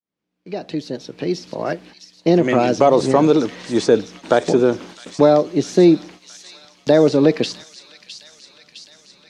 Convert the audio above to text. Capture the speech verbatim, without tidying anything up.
You got two cents apiece for it. Enterprise. I mean, bottles from the, you said back to the... Well, you see, there was a liquor store.